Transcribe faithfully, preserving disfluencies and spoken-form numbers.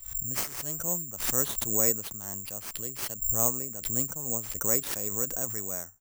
Missus Lincoln, the first to weigh this man justly, said proudly that Lincoln was the great favorite everywhere.